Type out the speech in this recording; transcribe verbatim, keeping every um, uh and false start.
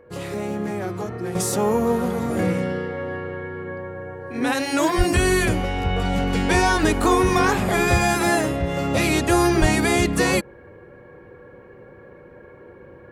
Hey, jeg har gått meg sorg. Men om du ber meg komme over, jeg er dum, jeg vet jeg